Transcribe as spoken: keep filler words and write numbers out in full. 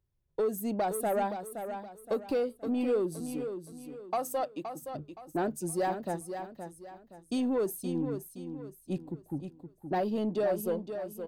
ozi gbasara oke mmiri ozuzo, ọsọ ikuku na ntụziaka, ihu osimiri, ikuku na ihe ndị ọzọ.